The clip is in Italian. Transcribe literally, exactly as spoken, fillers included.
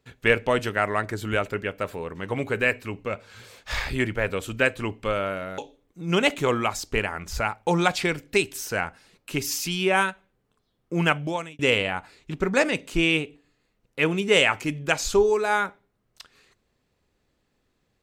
per poi giocarlo anche sulle altre piattaforme. Comunque Deathloop, io ripeto, su Deathloop eh, non è che ho la speranza, ho la certezza che sia una buona idea. Il problema è che è un'idea che da sola